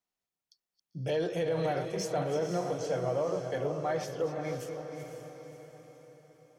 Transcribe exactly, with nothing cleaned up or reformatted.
Bell era un artista moderno conservador pero un maestro muy influyente.